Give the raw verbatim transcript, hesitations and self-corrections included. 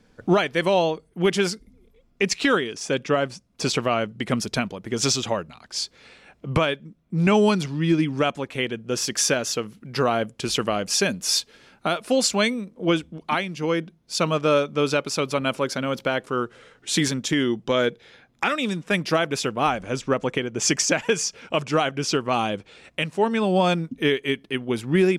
Right. They've all, which is, it's curious that Drive to Survive becomes a template because this is Hard Knocks. But no one's really replicated the success of Drive to Survive since. Uh, Full Swing was, I enjoyed some of the those episodes on Netflix. I know it's back for season two, but I don't even think Drive to Survive has replicated the success of Drive to Survive. And Formula One, it, it, it was really